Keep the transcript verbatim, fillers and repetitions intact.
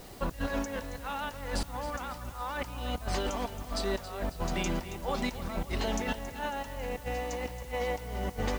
दिल मिल